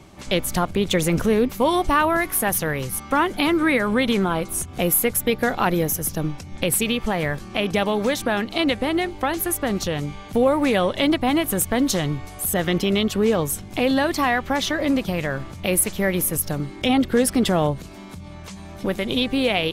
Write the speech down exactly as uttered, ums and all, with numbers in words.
Its top features include full power accessories, front and rear reading lights, a six-speaker audio system, a C D player, a double wishbone independent front suspension, four-wheel independent suspension, seventeen inch wheels, a low tire pressure indicator, a security system, and cruise control. With an E P A